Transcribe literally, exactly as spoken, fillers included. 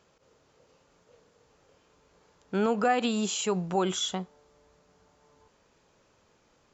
ну гори еще больше